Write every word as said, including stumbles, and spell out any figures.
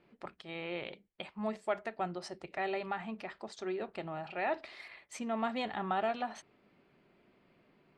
porque es muy fuerte cuando se te cae la imagen que has construido que no es real, sino más bien amar a las